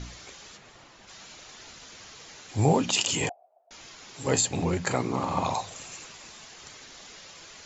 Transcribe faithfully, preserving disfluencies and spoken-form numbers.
мультики восьмой канал.